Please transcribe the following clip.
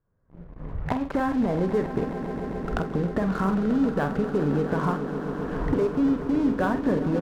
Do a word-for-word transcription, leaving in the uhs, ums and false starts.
H R manager سے اپنی تنخواہ میں اضافے کے لیے کہا، لیکن اس نے انکار کر دیا